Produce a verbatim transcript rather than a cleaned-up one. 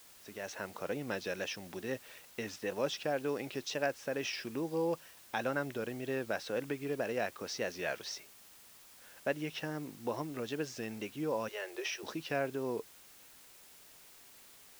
که از همکارای مجلهشون بوده ازدواج کرده و اینکه چقدر سرش شلوغه و الان هم داره میره وسایل بگیره برای عکاسی از یه عروسی. بعد یکم با هم راجع به زندگی و آینده شوخی کرد و